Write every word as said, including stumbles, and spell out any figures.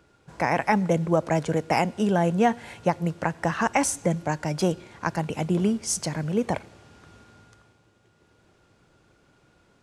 K R M dan dua prajurit T N I lainnya yakni Praka H S dan Praka J akan diadili secara militer.